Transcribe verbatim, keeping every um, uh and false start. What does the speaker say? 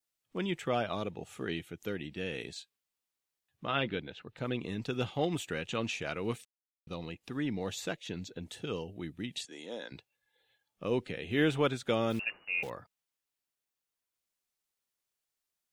when you try Audible free for thirty days. My goodness, we're coming into the home stretch on Shadow of Fear, with only three more sections until we reach the end. Okay, here's what has gone before.